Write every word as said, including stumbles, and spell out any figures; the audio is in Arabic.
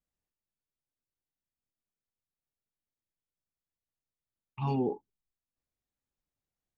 هو